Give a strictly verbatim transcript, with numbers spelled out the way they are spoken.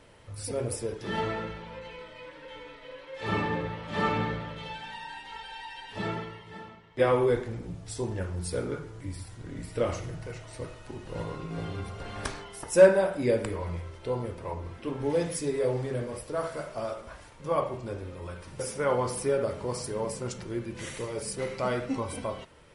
Sve na svijetu. Ja uvijek sumnjam u sebe i, i strašno mi je teško svaki put. Ono, scena i avioni, to mi je problem. Turbulencije, ja umirem od straha, a dva put nedeljno letim. Sve ovo sjeda, kosi, ovo sve što vidite, to je sve taj prostor.